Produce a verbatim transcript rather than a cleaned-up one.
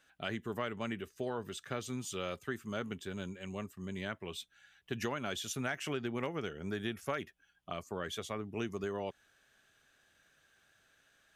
Uh, he provided money to four of his cousins, uh, three from Edmonton and, and one from Minneapolis, to join ISIS. And actually, they went over there and they did fight uh, for ISIS. I believe they were all